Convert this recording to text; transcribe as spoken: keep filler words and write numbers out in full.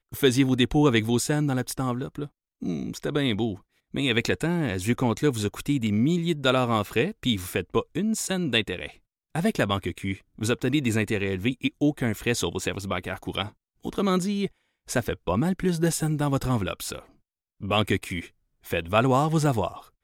Vous faisiez vos dépôts avec vos scènes dans la petite enveloppe, là. Hum, c'était bien beau. Mais avec le temps, à ce compte-là vous a coûté des milliers de dollars en frais, puis vous ne faites pas une scène d'intérêt. Avec la Banque Q, vous obtenez des intérêts élevés et aucun frais sur vos services bancaires courants. Autrement dit, ça fait pas mal plus de scènes dans votre enveloppe, ça. Banque Q, faites valoir vos avoirs.